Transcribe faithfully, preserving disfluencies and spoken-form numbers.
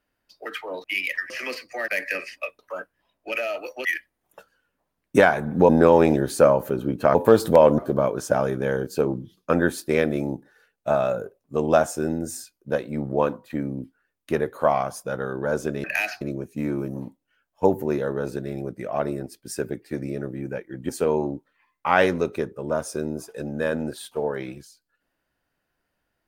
sports world being interviewed. It's the most important aspect of, of but what uh what, what you Yeah, well, knowing yourself, as we talked. Well, first of all, talked about with Sally there. So understanding uh, the lessons that you want to get across that are resonating with you and hopefully are resonating with the audience specific to the interview that you're doing. So I look at the lessons and then the stories